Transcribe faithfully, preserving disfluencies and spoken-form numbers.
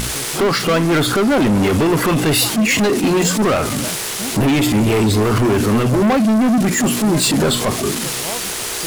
То, что они рассказали мне, было фантастично и несуразно. Но если я изложу это на бумаге, я буду чувствовать себя спокойно.